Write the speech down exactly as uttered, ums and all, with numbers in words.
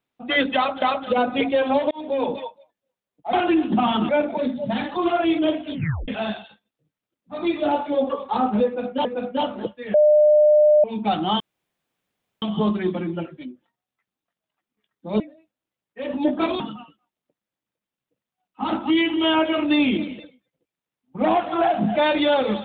जात जाति के लोगों को हर इंसान अगर कोई सेकुलर इमेज है सभी जातियों को हाथ लेकर जाकर जा सकते हैं। उनका नाम चौधरी बरिंदर सिंह। तो एक मुकम्मल हर चीज में अगर नहीं ब्रॉडलेस कैरियर